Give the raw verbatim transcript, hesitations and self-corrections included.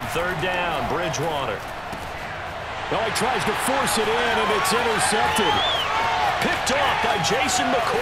Third down, Bridgewater. Well, he tries to force it in, and it's intercepted. Picked off by Jason McCoy.